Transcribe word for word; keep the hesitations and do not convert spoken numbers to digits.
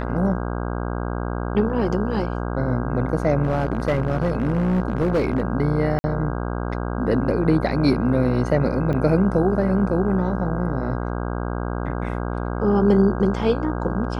đúng không? Đúng rồi, đúng rồi. Ờ, mình có xem qua cũng xem qua thấy cũng, cũng thú vị, định đi định thử đi trải nghiệm rồi xem thử mình có hứng thú thấy hứng thú với nó không mà. Ờ, mình mình thấy nó cũng khá